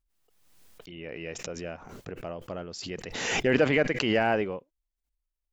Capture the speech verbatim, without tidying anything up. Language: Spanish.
y, y ahí estás ya preparado para los siguiente. Y ahorita fíjate que ya digo,